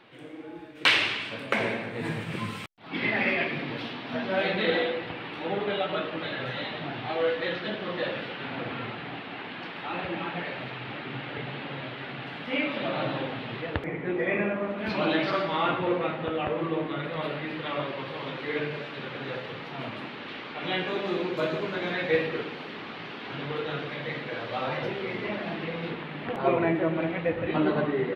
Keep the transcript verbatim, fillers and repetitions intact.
వాళ్ళు ఎక్కడ మార్పుల ప్రాంతాల్లో అడవుల్లో ఉన్నారని వాళ్ళు తీసుకురావడం కోసం వాళ్ళు చేయడానికి చేస్తారు. అట్లాంటి రోజు బతుకుండగానే డెత్ అని కూడా దానికంటే ఇంకా బాగా